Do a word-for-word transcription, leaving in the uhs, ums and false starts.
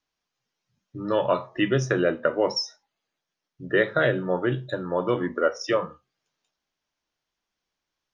No actives el altavoz. Deja el móvil en modo vibración.